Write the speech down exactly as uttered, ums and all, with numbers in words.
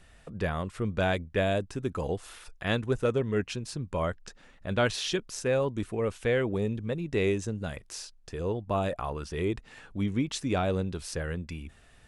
down from Baghdad to the Gulf, and with other merchants embarked, and our ship sailed before a fair wind many days and nights, till, by Allah's aid, we reached the island of Serendib.